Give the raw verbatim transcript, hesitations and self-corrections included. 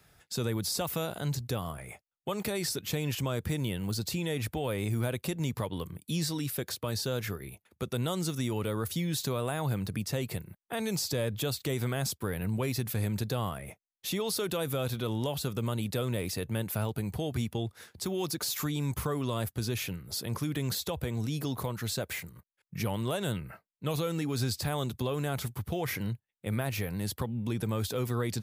so they would suffer and die. One case that changed my opinion was a teenage boy who had a kidney problem, easily fixed by surgery, but the nuns of the order refused to allow him to be taken, and instead just gave him aspirin and waited for him to die. She also diverted a lot of the money donated meant for helping poor people towards extreme pro-life positions, including stopping legal contraception. John Lennon. Not only was his talent blown out of proportion, Imagine is probably the most overrated